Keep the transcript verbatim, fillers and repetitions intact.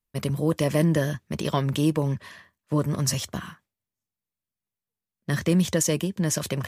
mit dem Rot der Wände, mit ihrer Umgebung, wurden unsichtbar. Nachdem ich das Ergebnis auf dem